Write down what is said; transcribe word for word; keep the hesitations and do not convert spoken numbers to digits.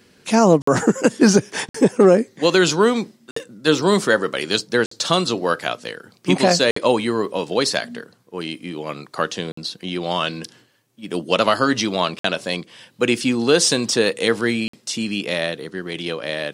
caliber, is it, right? Well, there's room. There's room for everybody. There's there's tons of work out there. People okay. say, "Oh, you're a voice actor. Or you, you on cartoons? Are you on, you know, what have I heard you on?" kind of thing. But if you listen to every T V ad, every radio ad,